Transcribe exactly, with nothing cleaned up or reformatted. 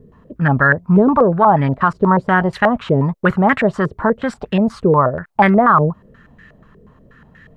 Number, number one in customer satisfaction with mattresses purchased in-store. And now,